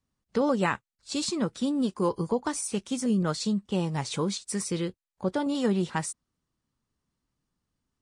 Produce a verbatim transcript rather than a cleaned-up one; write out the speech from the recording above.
銅や四肢の筋肉を動かす脊髄の神経が消失することにより発